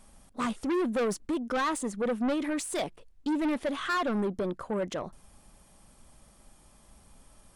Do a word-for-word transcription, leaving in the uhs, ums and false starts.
Why, three of those big glasses would have made her sick, even if it had only been cordial.